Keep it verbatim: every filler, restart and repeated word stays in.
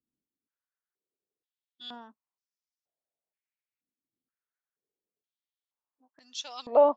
إمم. إن شاء الله.